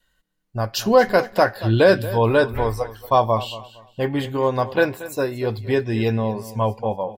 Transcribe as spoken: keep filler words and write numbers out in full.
Na człeka tak ledwo, ledwo zakrwawasz, jakbyś go na prędce i od biedy jeno zmałpował.